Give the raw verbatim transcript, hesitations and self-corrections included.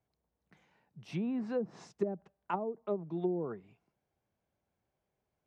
Jesus stepped out of glory